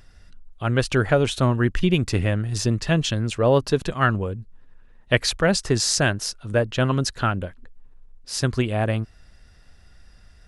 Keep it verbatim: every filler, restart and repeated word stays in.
On Mister Heatherstone repeating to him his intentions relative to Arnwood, expressed his sense of that gentleman's conduct, simply adding,